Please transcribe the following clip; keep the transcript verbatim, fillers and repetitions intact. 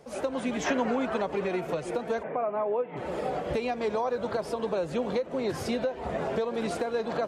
Estamos investindo muito na primeira infância, tanto é que o Paraná hoje tem a melhor educação do Brasil, reconhecida pelo Ministério da Educação.